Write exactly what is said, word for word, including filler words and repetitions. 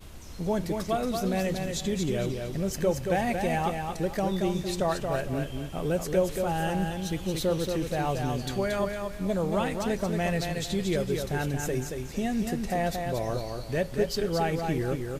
We're going to close the Management Studio, and let's go back out, click on the Start button. Uh, let's go find S Q L Server two thousand twelve. I'm going to right-click on Management Studio this time and say Pin to Taskbar. That puts it right here.